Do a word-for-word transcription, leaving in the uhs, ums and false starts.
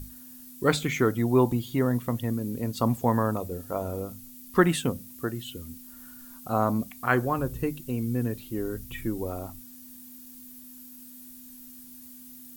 rest assured you will be hearing from him in, in some form or another uh, pretty soon, pretty soon. Um, I want to take a minute here to uh,